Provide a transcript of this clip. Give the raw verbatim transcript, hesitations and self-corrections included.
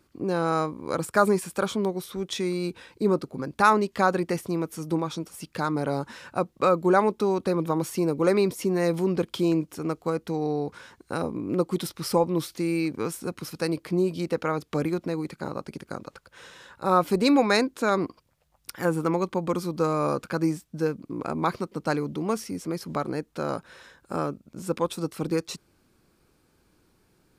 разказани са страшно много случаи, има документални кадри, те снимат с домашната си камера. А, а, голямото, те има двама сина, големия им син е вундеркинд, на което а, на които способности са посветени книги, те правят пари от него и така нататък и така нататък. А, в един момент, а, за да могат по-бързо да, така, да, из, да махнат Натали от дома си, семейство Барнет а, а, започва да твърдят, че